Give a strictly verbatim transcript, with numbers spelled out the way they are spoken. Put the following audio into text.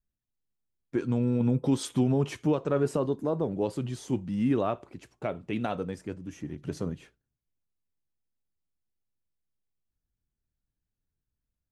Pe- Não, não costumam, tipo, atravessar do outro lado, não. Gostam de subir lá, porque, tipo, cara, não tem nada na esquerda do Chile. É impressionante.